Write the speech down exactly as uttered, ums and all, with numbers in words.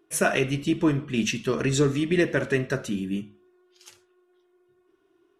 La sicurezza è di tipo implicito, risolvibile per tentativi.